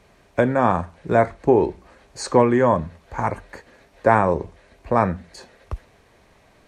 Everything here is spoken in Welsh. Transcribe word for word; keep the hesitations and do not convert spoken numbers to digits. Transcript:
Yna, Lerpwl, ysgolion, parc, dal, plant.